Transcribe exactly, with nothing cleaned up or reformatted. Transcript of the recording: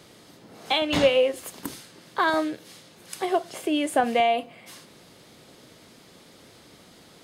Anyways, um, I hope to see you someday.